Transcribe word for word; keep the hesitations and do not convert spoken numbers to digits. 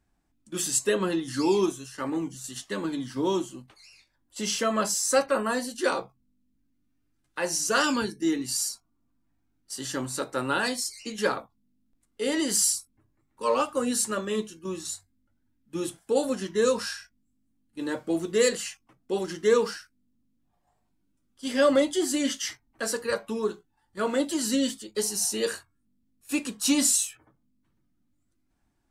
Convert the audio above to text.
do sistema religioso, chamamos de sistema religioso, se chama Satanás e Diabo. As armas deles se chamam Satanás e Diabo. Eles colocam isso na mente dos, dos povo de Deus, que não é povo deles, povo de Deus, que realmente existe essa criatura, realmente existe esse ser fictício,